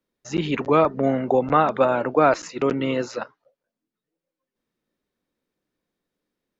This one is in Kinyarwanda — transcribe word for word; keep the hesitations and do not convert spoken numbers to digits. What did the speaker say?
Abazihirwa mu ngoma ba Rwasiro neza